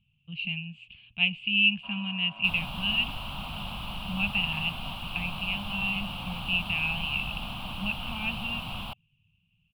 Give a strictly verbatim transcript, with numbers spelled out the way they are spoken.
solutions by seeing someone as either good or bad, idealized or devalued. What causes